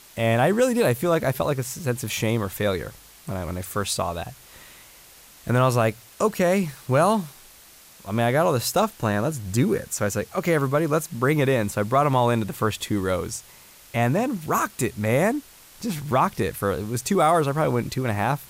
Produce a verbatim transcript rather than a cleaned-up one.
And I really did. I feel like I felt like a sense of shame or failure when I when I first saw that. And then I was like, okay, well, I mean, I got all this stuff planned. Let's do it. So I was like, okay, everybody, let's bring it in. So I brought them all into the first two rows, and then rocked it, man. Just rocked it for it was two hours. I probably went two and a half.